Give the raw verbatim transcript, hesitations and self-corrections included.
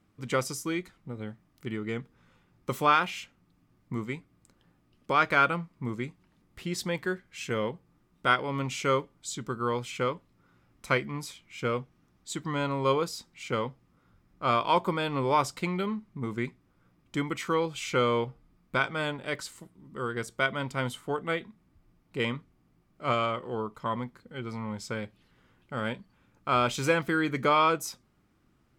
The Justice League, another video game. The Flash, movie. Black Adam, movie. Peacemaker, show. Batwoman, show. Supergirl, show. Titans, show. Superman and Lois, show. Uh, Aquaman and the Lost Kingdom, movie. Doom Patrol, show. Batman X, or I guess Batman times Fortnite, game. Uh, or comic. It doesn't really say. All right. Uh, Shazam! Fury of the Gods.